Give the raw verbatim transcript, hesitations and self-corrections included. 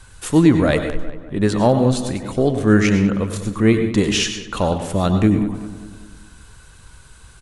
Fully ripe, it is almost a cold version of the great dish called fondue.